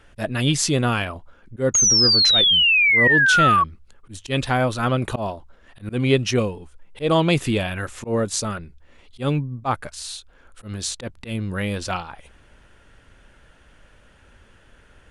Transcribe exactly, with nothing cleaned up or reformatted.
that Nyseian isle, girt with the river Triton, where old Cham, whose Gentiles Ammon call, and Lymiad Jove, hid Almathea and her florid son, young Bacchus, from his stepdame Rhea's eye.